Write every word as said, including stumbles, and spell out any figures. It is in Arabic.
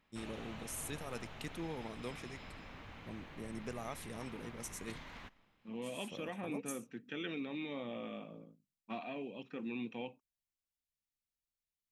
لو بصيت على دكته هو ما عندهمش دكة. هم يعني بالعافية عنده لعيبة أساسية. هو اه بصراحة انت فخلاص. بتتكلم ان هم حققوا اكتر من المتوقع.